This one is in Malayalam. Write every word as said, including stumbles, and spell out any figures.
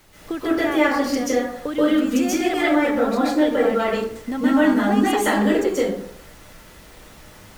കൂട്ടത്തെ ആകർഷിച്ച് ഒരു വിജയകരമായ പ്രൊമോഷണൽ പരിപാടി നമ്മൾ നന്നായി സംഘടിപ്പിച്ചു.